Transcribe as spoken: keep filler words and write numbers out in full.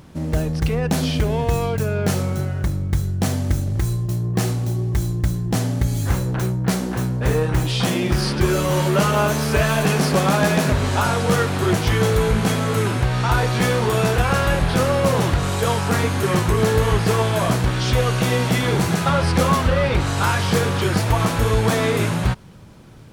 Nights get shorter. And she's still not satisfied. I work for June. I do what I'm told. Don't break the rules or she'll give you a scolding. I should just walk away.